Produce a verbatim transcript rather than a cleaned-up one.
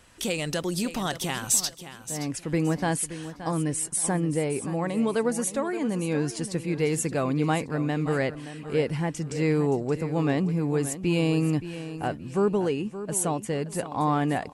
K N W Podcast. Thanks for being with us on this Sunday morning. Well, there was a story in the news just a few days ago, and you might remember it. It had to do with a woman who was being uh, verbally assaulted on